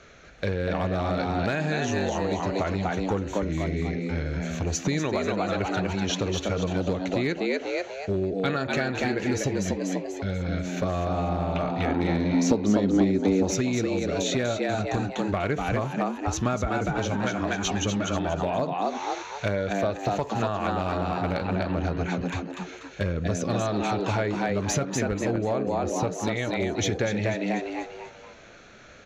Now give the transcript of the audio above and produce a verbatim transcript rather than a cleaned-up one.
على المناهج وعملية التعليم ككل في فلسطين. وبعدين عرفت إن هي اشتغلت في هذا الموضوع كتير، وأنا كان في لي صدمة، ف يعني صدمة بتفاصيل أو بأشياء كنت بعرفها بس ما بعرف أجمعها، مش مجمعها مع بعض. فاتفقنا على على أن نعمل هذا الحلقة. بس أنا الحلقة هاي لمستني بالأول، لمستني وإشي تاني هيك